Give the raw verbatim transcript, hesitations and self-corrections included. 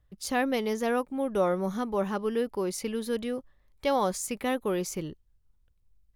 H R মেনেজাৰক মোৰ দৰমহা বঢ়াবলৈ কৈছিলো যদিও তেওঁ অস্বীকাৰ কৰিছিল।